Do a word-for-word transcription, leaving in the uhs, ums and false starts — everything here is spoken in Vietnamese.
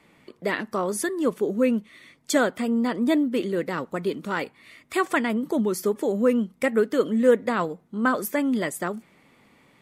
đã có rất nhiều phụ huynh trở thành nạn nhân bị lừa đảo qua điện thoại. Theo phản ánh của một số phụ huynh, các đối tượng lừa đảo mạo danh là giáo